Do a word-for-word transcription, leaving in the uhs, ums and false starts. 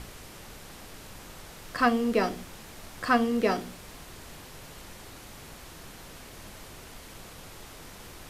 강변, 강변.